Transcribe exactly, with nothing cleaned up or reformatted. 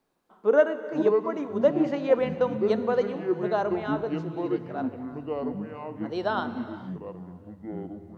பிறருக்கு எப்படி உதவி செய்ய வேண்டும் என்பதையும் மிக அருமையாக சொல்லியிருக்கிறார்கள். அதைதான்